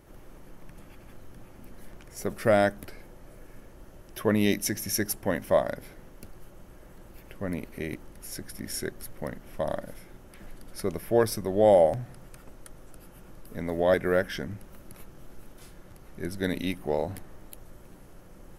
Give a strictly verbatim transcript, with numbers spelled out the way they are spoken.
subtract twenty-eight sixty-six point five. twenty-eight sixty-six point five. So the force of the wall in the y direction is going to equal